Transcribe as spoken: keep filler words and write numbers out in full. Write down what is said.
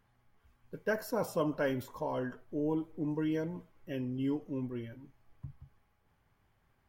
The texts are sometimes called Old Umbrian and New Umbrian.